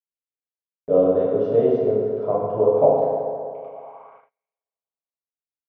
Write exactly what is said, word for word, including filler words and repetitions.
The negotiations come to a halt.